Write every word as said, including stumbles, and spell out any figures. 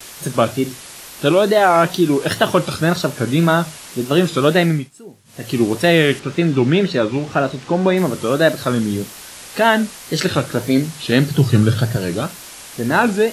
קצת בעתיד, אתה לא יודע כאילו איך אתה יכול לתכנן עכשיו קדימה לדברים שאתה לא יודע אם הם יצאו. אתה כאילו רוצה קלפים דומים שיעזרו לך לעשות קומבואים, אבל אתה לא יודע בכלל אם יהיו. כאן יש לך קלפים שהם פתוחים לך כרגע, ומעל זה